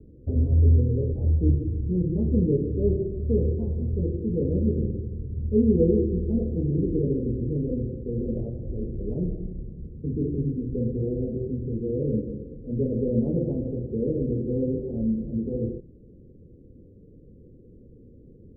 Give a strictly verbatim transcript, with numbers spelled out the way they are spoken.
There's nothing that goes full of passion, full of fever and everything. Anyway, he kind of paid a little bit of everything, and then they went out to play for lunch. He just introduced them to all the people there, and, and then again another banquet there, and they go um, and go